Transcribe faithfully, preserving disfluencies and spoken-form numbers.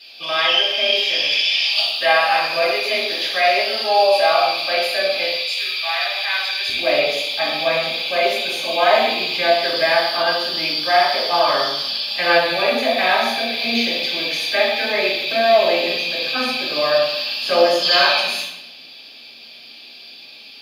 Mind the patient that I'm going to take the tray and the rolls out and place them into biohazardous waste. I'm going to place the saliva ejector back onto the bracket arm, and I'm going to ask the patient to expectorate thoroughly into the cuspidor so as not to